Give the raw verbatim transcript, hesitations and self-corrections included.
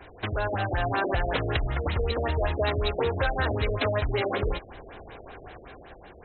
Nataka nikubali